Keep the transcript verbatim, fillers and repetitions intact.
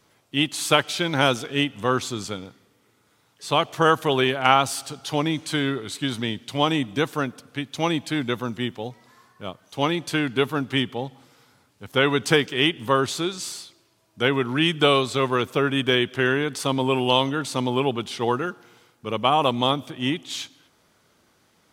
Each section has eight verses in it. So I prayerfully asked twenty-two, excuse me, twenty different, twenty-two different people, yeah, twenty-two different people, if they would take eight verses, they would read those over a thirty-day period, some a little longer, some a little bit shorter, but about a month each.